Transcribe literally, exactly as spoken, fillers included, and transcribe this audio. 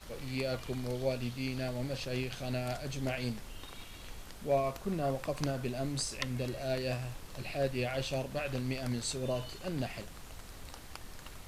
وإياكم ووالدينا ومشايخنا أجمعين. وكنا وقفنا بالأمس عند الآية الحادية عشر بعد المئة من سورة النحل.